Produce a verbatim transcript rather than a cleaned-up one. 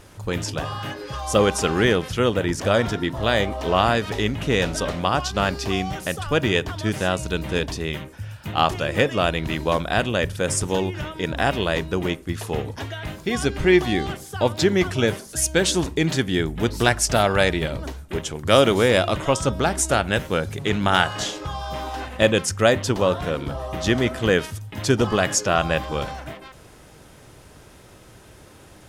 Queensland. So it's a real thrill that he's going to be playing live in Cairns on March nineteenth and twentieth, two thousand thirteen, after headlining the W O M Adelaide Festival in Adelaide the week before. Here's a preview of Jimmy Cliff's special interview with Black Star Radio, which will go to air across the Black Star network in March. And it's great to welcome Jimmy Cliff to the Black Star network.